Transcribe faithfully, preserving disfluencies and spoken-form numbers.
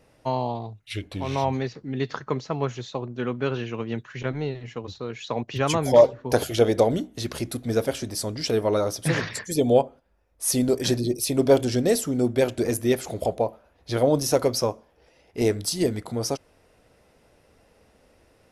Oh, Je te oh non, jure. mais, mais les trucs comme ça, moi je sors de l'auberge et je reviens plus jamais. Je, ressors- je sors en Tu pyjama même s'il crois, faut. t'as cru que j'avais dormi? J'ai pris toutes mes affaires, je suis descendu, je suis allé voir la réception, j'ai dit, excusez-moi, c'est une, j'ai des- c'est une auberge de jeunesse ou une auberge de S D F, je comprends pas. J'ai vraiment dit ça comme ça. Et elle me dit, eh, mais comment ça?